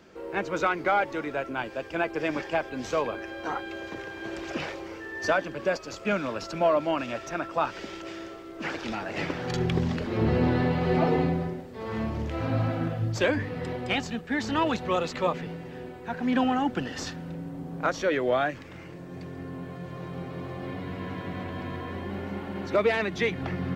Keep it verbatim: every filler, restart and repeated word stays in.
Hance was on guard duty that night. That connected him with Captain Zola. Uh. Sergeant Podesta's funeral is tomorrow morning at ten o'clock. Take him out of here. Sir, Anson and Pearson always brought us coffee. How come you don't want to open this? I'll show you why. Let's go behind the Jeep.